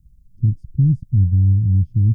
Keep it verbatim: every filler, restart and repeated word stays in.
takes place by viral initiation